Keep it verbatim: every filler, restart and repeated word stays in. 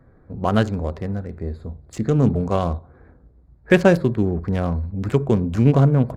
많아진 것 같아, 옛날에 비해서. 지금은 뭔가 회사에서도 그냥 무조건 누군가 한 명